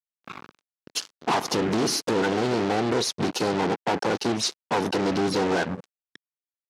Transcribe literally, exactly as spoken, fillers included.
After this, the remaining members became operatives of the Medusa web.